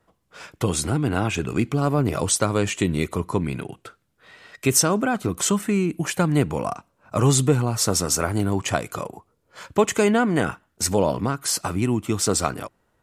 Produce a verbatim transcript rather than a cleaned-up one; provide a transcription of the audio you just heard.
To znamená, že do vyplávania ostáva ešte niekoľko minút. Keď sa obrátil k Sofii, už tam nebola. Rozbehla sa za zranenou čajkou. Počkaj na mňa, zvolal Max a vyrútil sa za ňou.